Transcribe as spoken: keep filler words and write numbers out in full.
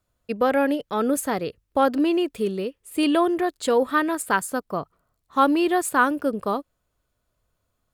ବିବରଣୀ ଅନୁସାରେ ପଦ୍ମିନୀ ଥିଲେ ସିଲୋନ୍‌ର ଚୌହାନ ଶାସକ ହମିର ସାଙ୍କ୍‌ଙ୍କ ।